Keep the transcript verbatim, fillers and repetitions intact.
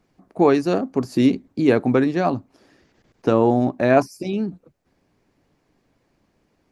coisa por si e é com berinjela. Então, é assim.